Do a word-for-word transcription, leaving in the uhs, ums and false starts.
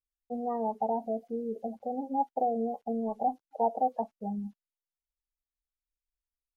Nada para recibir este mismo premio en otras cuatro ocasiones.